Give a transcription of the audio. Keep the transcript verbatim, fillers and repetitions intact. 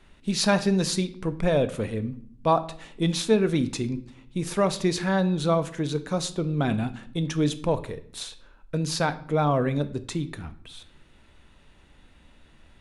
He sat in the seat prepared for him, but, instead of eating, he thrust his hands after his accustomed manner into his pockets, and sat glowering at the teacups.